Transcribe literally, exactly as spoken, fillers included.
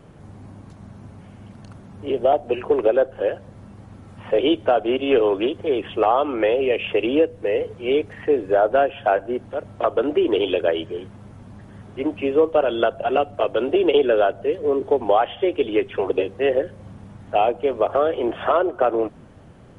ये बात बिल्कुल गलत है। सही ताबीर ये होगी कि इस्लाम में या शरीयत में एक से ज्यादा शादी पर पाबंदी नहीं लगाई गई। जिन चीजों पर अल्लाह ताला पाबंदी नहीं लगाते उनको मुआशरे के लिए छोड़ देते हैं ताकि वहां इंसान कानून